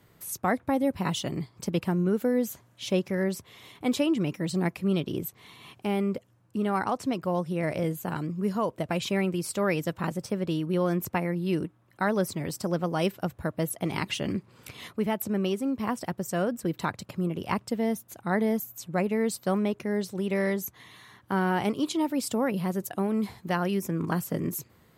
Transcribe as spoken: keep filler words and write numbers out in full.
sparked by their passion to become movers, shakers, and change makers in our communities. And you know, our ultimate goal here is um, we hope that by sharing these stories of positivity, we will inspire you, our listeners, to live a life of purpose and action. We've had some amazing past episodes. We've talked to community activists, artists, writers, filmmakers, leaders, uh, and each and every story has its own values and lessons.